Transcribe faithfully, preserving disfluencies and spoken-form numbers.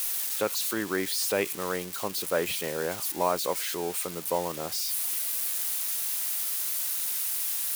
Duxbury Reef State Marine Conservation Area lies offshore from the Bolinas.